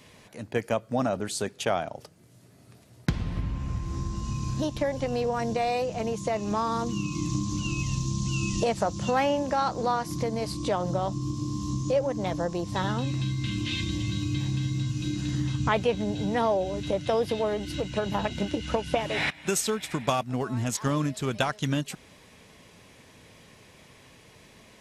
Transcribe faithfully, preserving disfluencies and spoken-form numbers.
and pick up one other sick child. He turned to me one day and he said, "Mom, if a plane got lost in this jungle, it would never be found." I didn't know that those words would turn out to be prophetic. The search for Bob Norton has grown into a documentary